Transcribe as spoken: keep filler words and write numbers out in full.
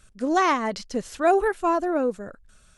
glad to throw her father over.